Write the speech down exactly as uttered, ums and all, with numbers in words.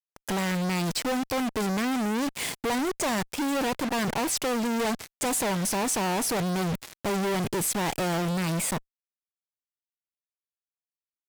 กลางในช่วงต้นปีหน้านี้หลังจากที่รัฐบาลออสเตรเลียจะส่งสสส่วนหนึ่งไปเยือนอิสราเอลในสัป